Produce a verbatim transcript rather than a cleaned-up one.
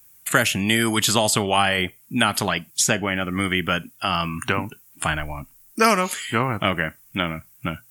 fresh and new, which is also why, not to like segue another movie, but um, don't. Fine, I won't. No, no, go ahead. Okay, no, no, no.